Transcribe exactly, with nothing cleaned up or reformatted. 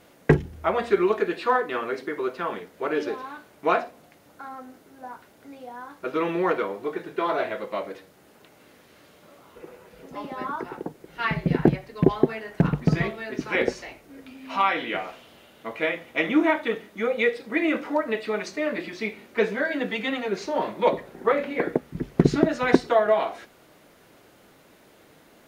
I want you to look at the chart now and let's be able to tell me. What is yeah. it? What? Um, Leah. A little more though. Look at the dot I have above it. Leah. Hi, Leah. You have to go all the way to the top. You see? It's this. Hi, Leah. Okay? And you have to, you, it's really important that you understand this, you see, because very in the beginning of the song, look, right here, as soon as I start off,